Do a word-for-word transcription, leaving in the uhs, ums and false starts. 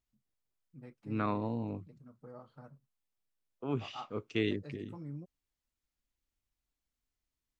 de que, No. de que no puede bajar. Uy, Ah, ah, ok, es ok. es que comimos